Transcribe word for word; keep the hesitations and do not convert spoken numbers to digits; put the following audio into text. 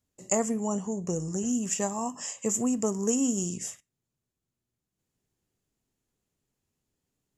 Everyone who believes, y'all, if we believe,